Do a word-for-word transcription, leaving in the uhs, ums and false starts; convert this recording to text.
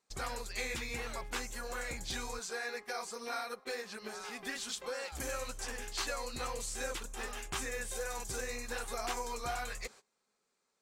Stones Indian, my pinky ring Jewish, and it costs a lot of Benjamins. You disrespect penalty, show no sympathy. ten seventeen, that's a whole lot of